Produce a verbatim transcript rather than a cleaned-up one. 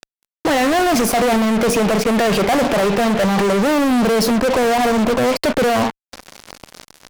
Bueno, no necesariamente cien por ciento vegetales, por ahí pueden tener legumbres, un poco de algo, un poco de esto, pero